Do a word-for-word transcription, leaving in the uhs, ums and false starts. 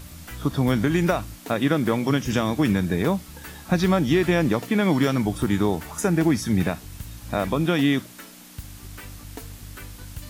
소통을 늘린다, 이런 명분을 주장하고 있는데요. 하지만 이에 대한 역기능을 우려하는 목소리도 확산되고 있습니다. 먼저 이